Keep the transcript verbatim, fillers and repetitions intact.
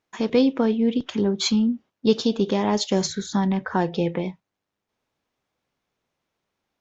مصاحبهای با یوری کلوچین، یکی دیگر از جاسوسان کاگبه